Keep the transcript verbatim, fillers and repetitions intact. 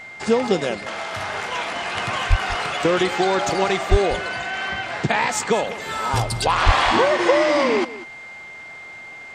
Still to them. thirty-four twenty-four. Paschal. Oh, wow.